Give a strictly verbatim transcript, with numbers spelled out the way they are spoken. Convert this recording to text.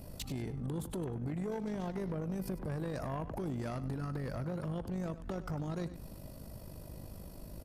दोस्तों वीडियो में आगे बढ़ने से पहले आपको याद दिला दे, अगर आपने अब तक हमारे